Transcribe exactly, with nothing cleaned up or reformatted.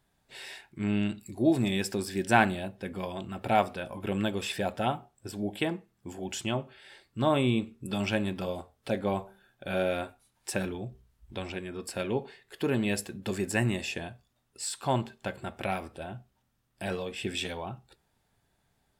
Głównie jest to zwiedzanie tego naprawdę ogromnego świata z łukiem, włócznią, no i dążenie do tego e, celu, dążenie do celu, którym jest dowiedzenie się, skąd tak naprawdę Aloy się wzięła,